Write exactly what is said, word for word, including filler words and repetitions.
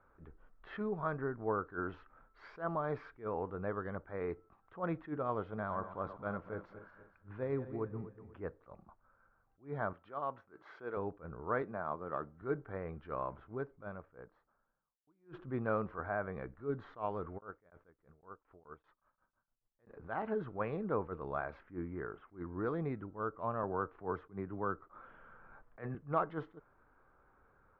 two hundred workers, semi-skilled, and they were going to pay twenty-two dollars an hour plus benefits, they wouldn't get them. We have jobs that sit open right now that are good-paying jobs with benefits. We used to be known for having a good, solid work ethic and workforce. That has waned over the last few years. We really need to work on our workforce. We need to work, and not just